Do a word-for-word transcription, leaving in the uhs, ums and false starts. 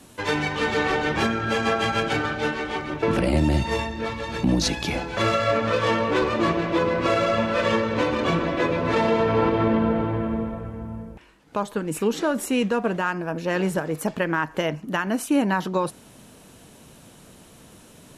Время музыки. Poštovani slušalci, dobar dan vam želi Zorica Premate. Danas je naš gost